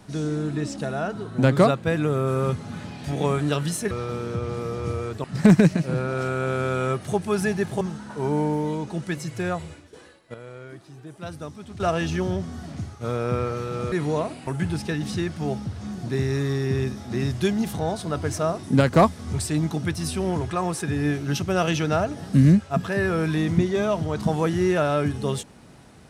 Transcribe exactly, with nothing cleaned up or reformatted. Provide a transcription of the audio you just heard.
de l'escalade. On D'accord. nous appelle euh, pour euh, venir visser. Euh, dans, euh, proposer des promos aux compétiteurs euh, qui se déplacent d'un peu toute la région. Euh, les voies, dans le but de se qualifier pour des, des demi-France, on appelle ça. D'accord. Donc c'est une compétition, donc là c'est les, le championnat régional. Mmh. Après euh, les meilleurs vont être envoyés à, dans